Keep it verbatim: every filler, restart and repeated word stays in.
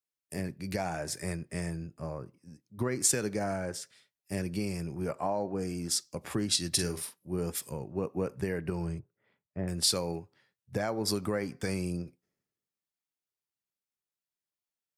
and guys and, and, uh, great set of guys. And again, we are always appreciative with uh, what, what they're doing. And so that was a great thing.